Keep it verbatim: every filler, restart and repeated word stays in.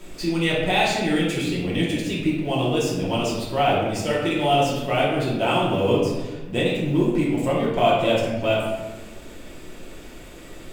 See, when you have passion, you're interesting. When you're interesting, people want to listen. They want to subscribe. When you start getting a lot of subscribers and downloads, then it can move people from your podcasting platform